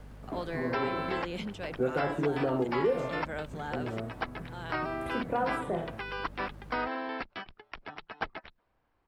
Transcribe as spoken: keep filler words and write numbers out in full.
older, I really enjoyed Bob Love and Flavor of Love. Um,